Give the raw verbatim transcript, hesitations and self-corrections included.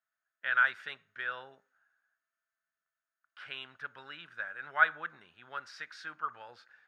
And I think Bill came to believe that. And why wouldn't he? He won six Super Bowls